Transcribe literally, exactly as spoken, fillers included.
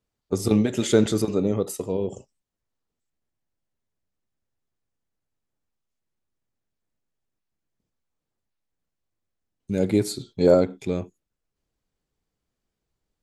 Also so ein mittelständisches Unternehmen hat es doch auch. Ja, geht's? Ja, klar.